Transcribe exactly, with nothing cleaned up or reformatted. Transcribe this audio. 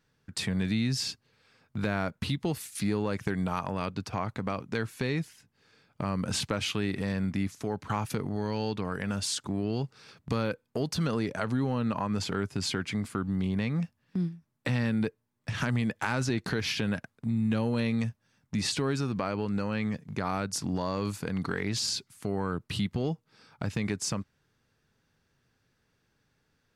opportunities that people feel like they're not allowed to talk about their faith, um, especially in the for-profit world or in a school. But ultimately, everyone on this earth is searching for meaning. Mm. And I mean, as a Christian, knowing the stories of the Bible, knowing God's love and grace for people, I think it's something